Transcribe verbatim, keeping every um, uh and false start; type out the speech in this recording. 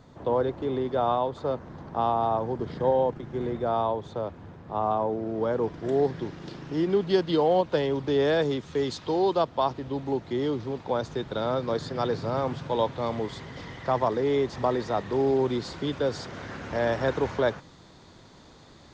rotatória que liga a alça ao Rodoshop, que liga a alça ao aeroporto. E no dia de ontem o D R fez toda a parte do bloqueio junto com a S T Trans. Nós sinalizamos, colocamos cavaletes, balizadores, fitas é, retroflex